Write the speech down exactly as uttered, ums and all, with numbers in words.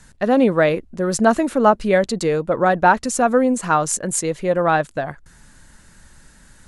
At any rate, there was nothing for Lapierre to do but ride back to Savarine's house and see if he had arrived there.